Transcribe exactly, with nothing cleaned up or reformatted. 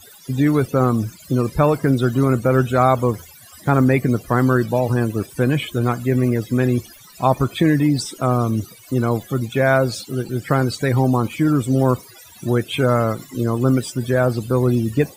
to do with, um, you know, the Pelicans are doing a better job of kind of making the primary ball handler finish. They're not giving as many opportunities, um, you know, for the Jazz. They're trying to stay home on shooters more, which, uh, you know, limits the Jazz ability to get